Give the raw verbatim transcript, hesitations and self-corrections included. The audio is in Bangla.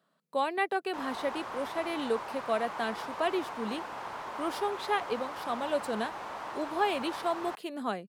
কর্ণাটকে ভাষাটি প্রসারের লক্ষ্যে করা তাঁর সুপারিশগুলি প্রশংসা এবং সমালোচনা উভয়েরই সম্মুখীন হয়।